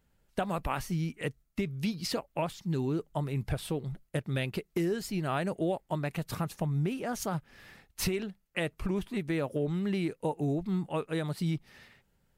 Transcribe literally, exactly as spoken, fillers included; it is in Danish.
der må jeg bare sige, at det viser også noget om en person, at man kan æde sine egne ord, og man kan transformere sig til at pludselig være rummelig og åben. Og, og jeg må sige,